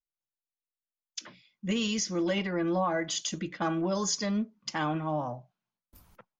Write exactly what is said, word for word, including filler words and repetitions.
These were later enlarged to become Willesden Town Hall.